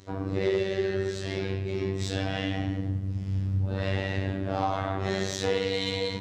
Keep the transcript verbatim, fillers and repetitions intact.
From hills sinking sand, when darkness